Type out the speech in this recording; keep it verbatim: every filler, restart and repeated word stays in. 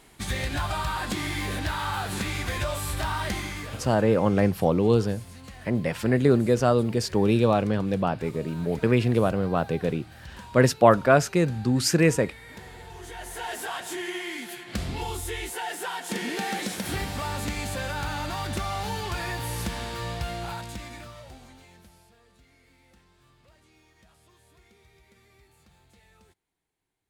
सारे online followers हैं and definitely उनके साथ उनके स्टोरी के बारे में हमने बातें करी, मोटिवेशन के बारे में बातें करी. बट इस पॉडकास्ट के दूसरे सेक्शन